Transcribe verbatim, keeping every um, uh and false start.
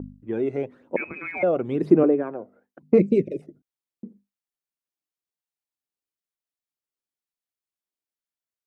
Yo dije, oh, no voy a dormir si no le gano.